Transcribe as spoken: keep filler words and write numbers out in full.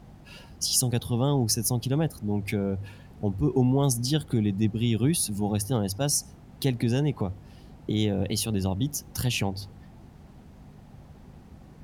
six cent quatre-vingts ou sept cents kilomètres. Donc, euh, on peut au moins se dire que les débris russes vont rester dans l'espace quelques années, quoi. Et, euh, et sur des orbites très chiantes.